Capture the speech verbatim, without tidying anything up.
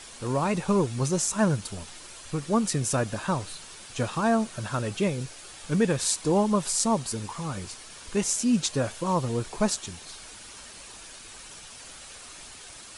The ride home was a silent one, but once inside the house, Jehiel and Hannah Jane, amid a storm of sobs and cries, besieged their father with questions.